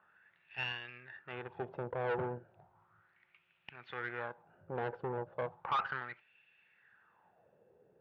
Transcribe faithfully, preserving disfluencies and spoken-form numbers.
and negative fifteen thousand. That's what we got. Maximum of approximately